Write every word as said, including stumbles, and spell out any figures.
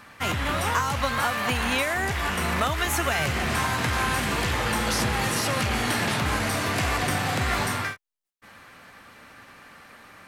Album of the year, moments away.